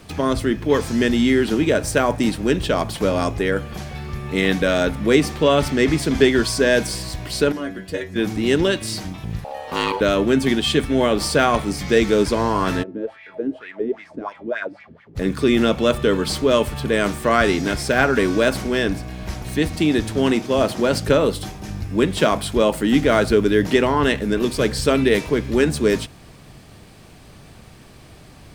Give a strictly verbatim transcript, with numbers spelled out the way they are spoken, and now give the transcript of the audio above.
Sponsor report for many years, and we got southeast wind chop swell out there, and uh, Waste Plus, maybe some bigger sets, semi-protected at the inlets. And, uh, winds are going to shift more out of the south as the day goes on, and eventually maybe southwest, and clean up leftover swell for today on Friday. Now Saturday, west winds fifteen to twenty plus, west coast wind chop swell for you guys over there. Get on it, and it looks like Sunday a quick wind switch.